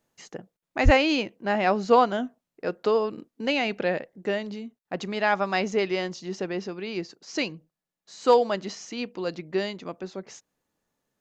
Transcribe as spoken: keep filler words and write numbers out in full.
Mas aí, na real zona, eu tô nem aí pra Gandhi. Admirava mais ele antes de saber sobre isso? Sim. Sou uma discípula de Gandhi, uma pessoa que